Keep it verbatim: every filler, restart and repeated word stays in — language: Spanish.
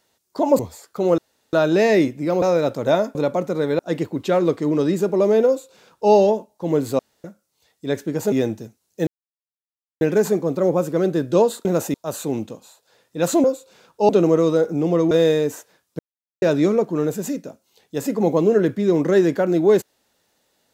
¿Cómo? Como la ley, digamos, de la Torá, de la parte revelada, hay que escuchar lo que uno dice por lo menos, o como el Zohar. Y la explicación es la siguiente. En el rezo encontramos básicamente dos asuntos. El asunto, otro número, número uno es pedirle a Dios lo que uno necesita. Y así como cuando uno le pide a un rey de carne y hueso